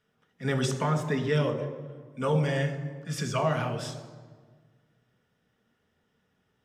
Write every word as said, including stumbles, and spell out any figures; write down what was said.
And in response, they yelled, "No, man, this is our house."